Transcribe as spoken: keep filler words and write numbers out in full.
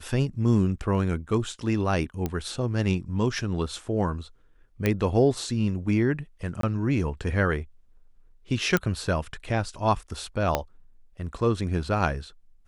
faint moon throwing a ghostly light over so many motionless forms made the whole scene weird and unreal to Harry. He shook himself to cast off the spell, and closing his eyes,